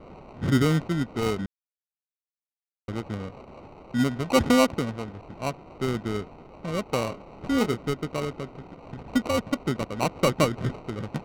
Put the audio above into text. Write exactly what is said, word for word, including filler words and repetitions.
手段すぎて、ですね、僕は小学生の頃です。あって、で、やっぱ、党で設定された、引き返さってる方があったりしたりして、